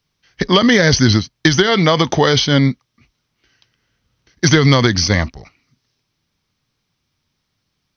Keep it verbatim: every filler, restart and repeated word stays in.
Let me ask this. Is there another question? Is there another example?